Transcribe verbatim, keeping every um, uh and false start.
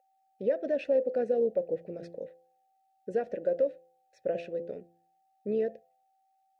Я подошла и показала упаковку носков. «Завтрак готов?» – спрашивает он. «Нет».